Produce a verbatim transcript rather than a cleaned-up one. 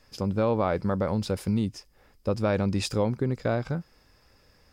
Als het dan wel waait, maar bij ons even niet, dat wij dan die stroom kunnen krijgen.